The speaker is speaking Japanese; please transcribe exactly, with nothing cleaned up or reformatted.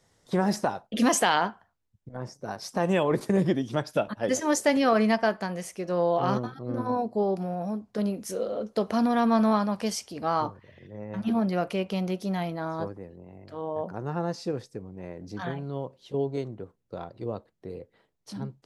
来ました。行きました？来ました。下には降りてないけど行きました。はい。私も下には降りなかったんですけど、あうんうん。の、こう、もう本当にずーっとパノラマのあの景色が、そうだよね。日本では経験できないなそうだよね。なんかと、あの話をしてもね、自はい。分の表現力が弱くて、ちゃん